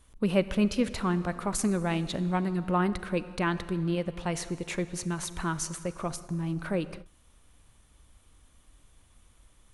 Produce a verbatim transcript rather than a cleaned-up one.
We had plenty of time by crossing a range and running a blind creek down to be near the place where the troopers must pass as they crossed the main creek.